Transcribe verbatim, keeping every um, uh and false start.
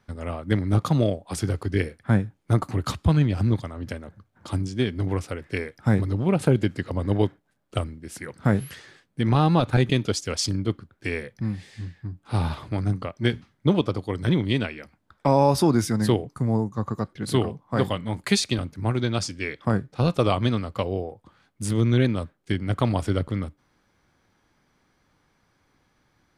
だからでも中も汗だくで、はい、なんかこれカッパの意味あんのかなみたいな感じで登らされて、はい、まあ、登らされてっていうか、まあ、登ったんですよ。はい、でまあまあ体験としてはしんどくって、うんうんうん、はあもうなんかで登ったところ何も見えないやん。ああそうですよね。そう雲がかかってるとか。そう、はい、だからなんか景色なんてまるでなしで、はい、ただただ雨の中をずぶ濡れになって中も汗だくになって